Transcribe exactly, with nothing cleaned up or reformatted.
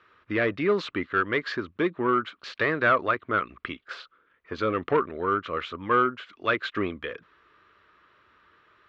The ideal speaker makes his big words stand out like mountain peaks. His unimportant words are submerged like stream beds.